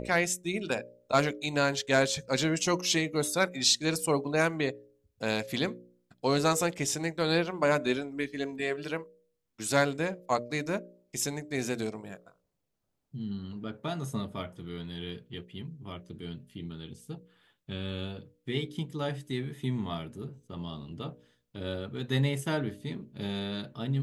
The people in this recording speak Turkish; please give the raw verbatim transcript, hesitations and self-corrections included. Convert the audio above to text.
hikayesi değil de daha çok inanç, gerçek, acı birçok şeyi gösteren, ilişkileri sorgulayan bir e, film. O yüzden sana kesinlikle öneririm. Bayağı derin bir film diyebilirim. Güzeldi, farklıydı. Kesinlikle izle diyorum yani. Hmm, bak ben de sana farklı bir öneri yapayım. Farklı bir ön- film önerisi. Ee, Waking Life diye bir film vardı zamanında. Ee, Böyle deneysel bir film. Ee, anim